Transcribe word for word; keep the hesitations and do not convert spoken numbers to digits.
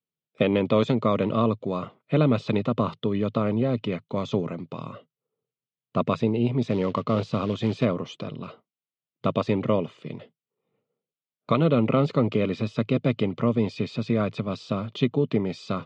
Ennen toisen kauden alkua elämässäni tapahtui jotain jääkiekkoa suurempaa. Tapasin ihmisen, jonka kanssa halusin seurustella. Tapasin Rolfin. Kanadan ranskankielisessä Quebecin provinssissa sijaitsevassa Chicoutimissä